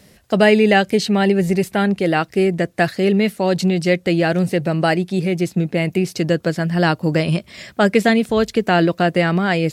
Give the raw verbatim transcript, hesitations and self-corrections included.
कबायली इलाके शुमाली वजीरिस्तान के इलाके दत्ता खेल में फ़ौज ने जेट तैयारों से बमबारी की है, जिसमें पैंतीस शिद्दत पसंद हलाक हो गए हैं। पाकिस्तानी फ़ौज के ताल्लुकात आमा आई एस